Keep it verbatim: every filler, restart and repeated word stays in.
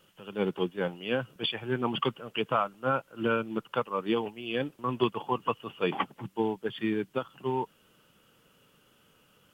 استغلال توزيع المياه باش يحل لنا مشكلة انقطاع الماء المتكرر يوميا منذ دخول فصل الصيف، وباش يدخلوا